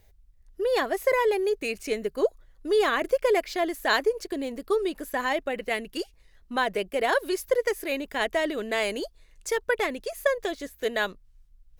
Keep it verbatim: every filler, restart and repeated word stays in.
మీ అవసరాలన్నీ తీర్చేందుకు, మీ ఆర్థిక లక్ష్యాలు సాధించుకునేందుకు మీకు సహాయపడటానికి మా దగ్గర విస్తృత శ్రేణి ఖాతాలు ఉన్నాయని చెప్పటానికి సంతోషిస్తున్నాం.